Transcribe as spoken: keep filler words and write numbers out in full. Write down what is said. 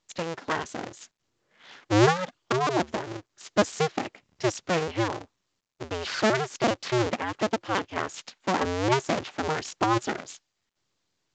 interesting classes. Not all of them specific to Spring Hill. Be sure to stay tuned after the podcast for a message from our sponsors.